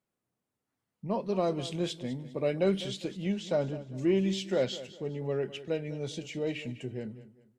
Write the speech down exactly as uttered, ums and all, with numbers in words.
Not that I was listening, but I noticed that you sounded really stressed when you were explaining the situation to him.